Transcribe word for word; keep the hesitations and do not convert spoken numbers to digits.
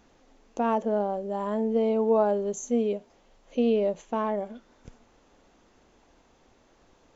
But then they would see his father.